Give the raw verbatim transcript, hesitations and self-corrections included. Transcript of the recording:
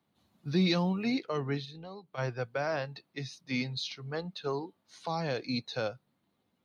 The only original by the band is the instrumental "Fire Eater".